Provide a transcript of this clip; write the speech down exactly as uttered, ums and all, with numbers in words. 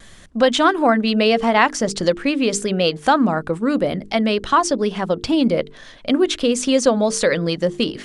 But John Hornby may have had access to the previously made thumb mark of Reuben and may possibly have obtained it, in which case he is almost certainly the thief.